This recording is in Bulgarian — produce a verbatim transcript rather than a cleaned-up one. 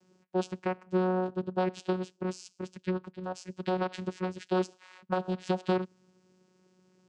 Още как да, да добавите стойност през, през такива като нас и по този начин да влезе в тест. Малко от софтуер.